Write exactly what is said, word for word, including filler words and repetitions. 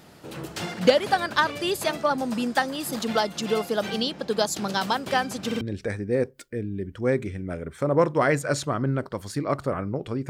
Dari tangan artis yang telah membintangi sejumlah judul film ini, petugas mengamankan sejumlah من التهديدات اللي بتواجه المغرب. فأنا برضو عايز أسمع منك تفاصيل أكتر عن النقطة دي.